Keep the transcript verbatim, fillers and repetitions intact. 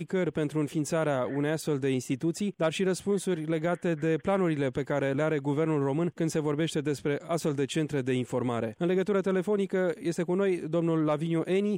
pentru înființarea unei astfel de instituții, dar și răspunsuri legate de planurile pe care le are guvernul român când se vorbește despre astfel de centre de informare. În legătură telefonică este cu noi domnul Laviniu Eni,